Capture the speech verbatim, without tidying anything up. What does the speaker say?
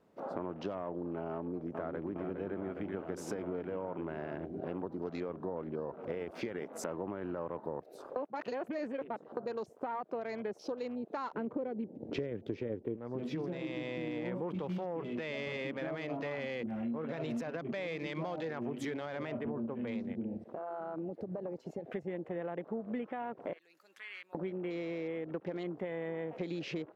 Sono già un, un militare, quindi vedere mio figlio che segue le orme è motivo di orgoglio e fierezza come il loro corso. Il fatto dello Stato rende solennità ancora di più. Certo, certo, è una mozione molto forte, veramente organizzata bene, Modena funziona veramente molto bene. Uh, molto bello che ci sia il Presidente della Repubblica e lo incontreremo, quindi doppiamente felici.